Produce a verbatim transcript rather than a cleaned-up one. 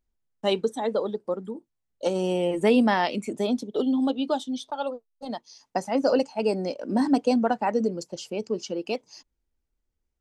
طيب بصي، عايزه اقول لك برضو، آه زي ما انت زي انت بتقولي ان هم بيجوا عشان يشتغلوا هنا. بس عايزه اقول لك حاجه، ان مهما كان برك عدد المستشفيات والشركات،